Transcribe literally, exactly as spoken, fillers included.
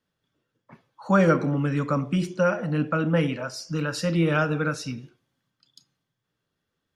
Juega como mediocampista en el Palmeiras de la Serie A de Brasil.